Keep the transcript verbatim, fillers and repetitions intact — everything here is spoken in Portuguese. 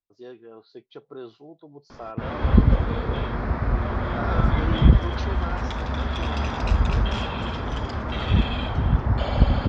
Fazia, eu sei que tinha presunto, mussarela, e tinha massa.